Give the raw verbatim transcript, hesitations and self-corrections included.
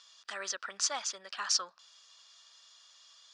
There is a princess in the castle.